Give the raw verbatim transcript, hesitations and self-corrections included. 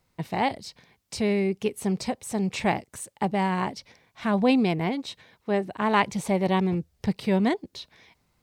benefit to get some tips and tricks about how we manage with, I like to say that I'm in procurement,